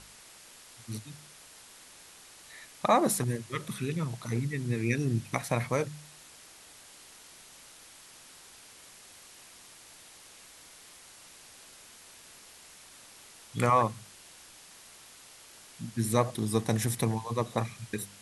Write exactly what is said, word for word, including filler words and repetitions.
بالظبط. اه بس برضه خلينا واقعيين ان الريال مش في احسن احواله. اه بالظبط بالظبط، انا شفت الموضوع ده بصراحه.